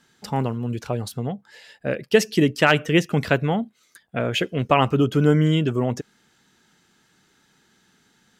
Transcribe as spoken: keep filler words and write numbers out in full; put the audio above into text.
dans le monde du travail en ce moment. Euh, qu'est-ce qui les caractérise concrètement ? euh, On parle un peu d'autonomie, de volonté